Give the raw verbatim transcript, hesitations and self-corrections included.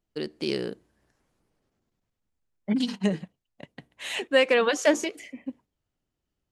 くるっていう。だからもう写真、